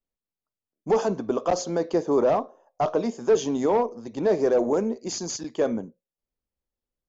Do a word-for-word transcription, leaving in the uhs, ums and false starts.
Muḥend Belqasem akka tura aql-it d ajenyur deg inagrawen isenselkamen.